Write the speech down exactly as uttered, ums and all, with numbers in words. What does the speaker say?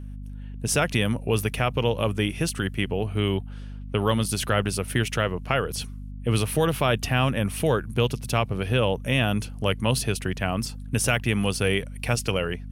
Nisactium was the capital of the History people, who the Romans described as a fierce tribe of pirates. It was a fortified town and fort built at the top of a hill, and, like most History towns, Nisactium was a castellary.